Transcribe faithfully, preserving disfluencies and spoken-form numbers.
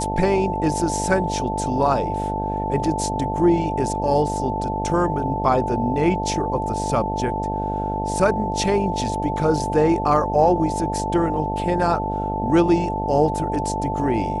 Pain is essential to life, and its degree is also determined by the nature of the subject. Sudden changes, because they are always external, cannot really alter its degree.